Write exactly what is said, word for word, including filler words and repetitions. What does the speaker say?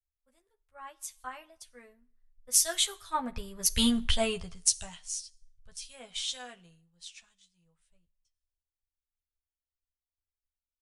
Within the bright, firelit room, the social comedy was being played at its best, but here surely was tragedy or fate.